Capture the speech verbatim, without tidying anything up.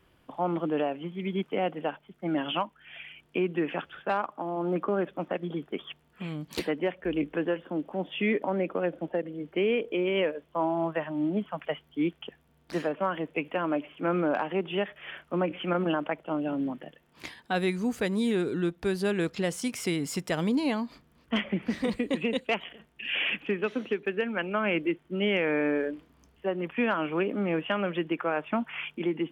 rendre de la visibilité à des artistes émergents et de faire tout ça en éco-responsabilité. Mmh. C'est-à-dire que les puzzles sont conçus en éco-responsabilité et sans vernis, sans plastique, de façon à respecter un maximum, à réduire au maximum l'impact environnemental. Avec vous, Fanny, le puzzle classique, c'est, c'est terminé, hein? J'espère. C'est surtout que le puzzle maintenant est destiné, euh, ça n'est plus un jouet, mais aussi un objet de décoration. Il est destiné